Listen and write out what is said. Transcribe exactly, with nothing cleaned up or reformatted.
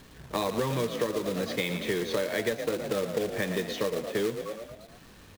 Uh, Romo struggled in this game too, so I, I guess that the bullpen did struggle too.